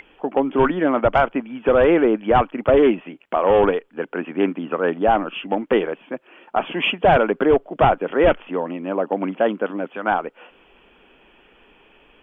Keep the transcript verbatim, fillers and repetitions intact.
controllino da parte di Israele e di altri paesi, parole del presidente israeliano Shimon Peres, a suscitare le preoccupate reazioni nella comunità internazionale.